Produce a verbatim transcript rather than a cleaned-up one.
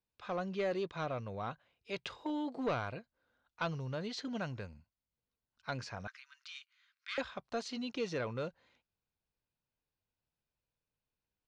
फालांगियारि भारा न'आ एथ' गुवार, आं नुनानै सोमोनांदों! आं सानाखैमोन दि बे हाप्तासेनि गेजेरावनो